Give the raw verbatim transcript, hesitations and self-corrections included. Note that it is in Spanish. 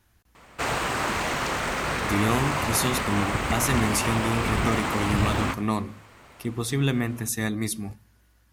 Dion Crisóstomo hace mención de un retórico llamado Conón, que posiblemente sea el mismo.